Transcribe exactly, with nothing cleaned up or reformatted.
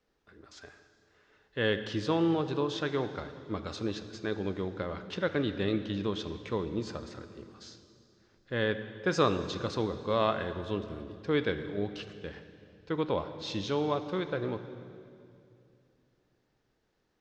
ありません。えー、既存の自動車業界、まあ、ガソリン車ですね、この業界は明らかに電気自動車の脅威にさらされています。えー、テスラの時価総額は、えー、ご存知のようにトヨタより大きくて、ということは市場はトヨタにも